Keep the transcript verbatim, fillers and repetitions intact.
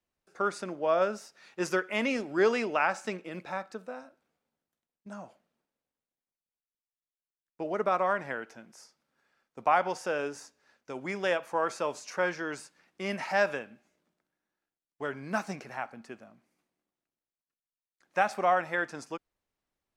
person was, is there any really lasting impact of that? No. But what about our inheritance? The Bible says that we lay up for ourselves treasures in heaven where nothing can happen to them. That's what our inheritance looks like.